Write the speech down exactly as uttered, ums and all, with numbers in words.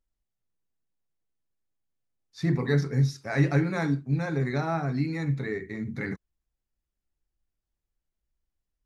Sí, porque es, es- hay, hay una, una delgada línea entre, entre el